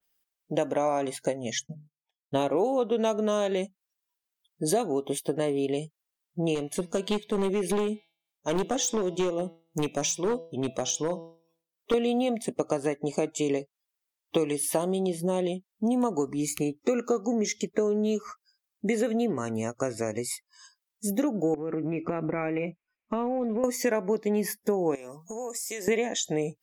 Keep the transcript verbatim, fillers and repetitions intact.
Добрались, конечно. Народу нагнали. Завод установили. Немцев каких-то навезли. А не пошло дело. Не пошло и не пошло. То ли немцы показать не хотели, то ли сами не знали. Не могу объяснить. Только гумишки-то у них безо внимания оказались. С другого рудника брали. А он вовсе работы не стоил. Вовсе зряшный.